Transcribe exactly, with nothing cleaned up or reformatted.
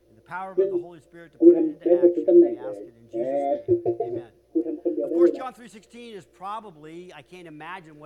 In the power of the Holy Spirit to put it into action. We ask it in Jesus' name. Amen. Of course, John three sixteen is probably, I can't imagine what